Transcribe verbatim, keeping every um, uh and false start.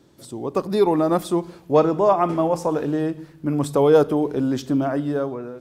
وتقديره لنفسه ورضاه عما وصل إليه من مستوياته الاجتماعية.